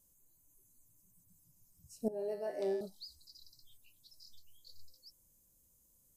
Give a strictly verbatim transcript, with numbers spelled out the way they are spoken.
של הלב האר.